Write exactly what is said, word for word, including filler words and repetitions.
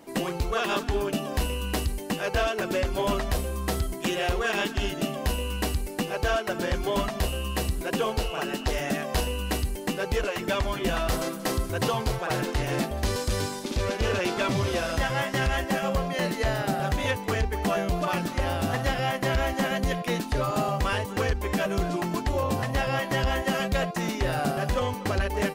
Munyi wa boni adala memon gira wa didi adala memon la donc pas la terre la dira igamoya la donc pas la terre la dira igamoya nyaga nyaga nyaga womelia la vie kwepe koyo palia nyaga nyaga nyaga nyekecho mai kwepe kalulu mutwo nyaga nyaga nyaga katia la donc pas la terre